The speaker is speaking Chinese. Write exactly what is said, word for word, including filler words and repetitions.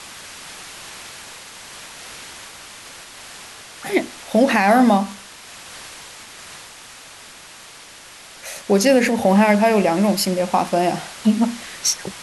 红孩儿吗？我记得是不是红孩儿它有两种性别划分呀？